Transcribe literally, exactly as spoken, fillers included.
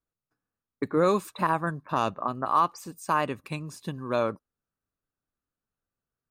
The Grove Tavern pub on the opposite side of Kingston Road.